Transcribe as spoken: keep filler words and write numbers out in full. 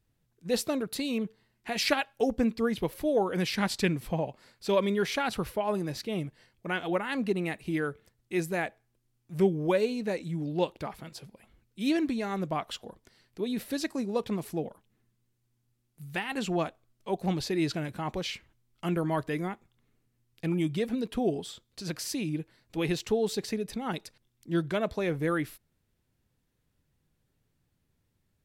This Thunder team has shot open threes before, and the shots didn't fall. So, I mean, your shots were falling in this game. What, I, what I'm getting at here is that the way that you looked offensively, even beyond the box score, the way you physically looked on the floor, that is what Oklahoma City is going to accomplish under Mark Daigneault. And when you give him the tools to succeed the way his tools succeeded tonight, you're going to play a very